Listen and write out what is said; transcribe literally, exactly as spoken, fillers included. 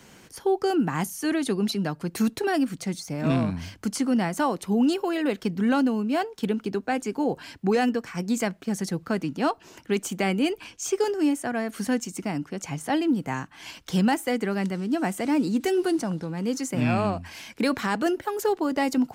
소금, 맛술을 조금씩 넣고 두툼하게 붙여주세요. 음. 붙이고 나서 종이 호일로 이렇게 눌러놓으면 기름기도 빠지고 모양도 각이 잡혀서 좋거든요. 그리고 지단은 식은 후에 썰어야 부서지지가 않고요. 잘 썰립니다. 게맛살 들어간다면요. 맛살을 한 이 등분 정도만 해주세요. 음. 그리고 밥은 평소보다 좀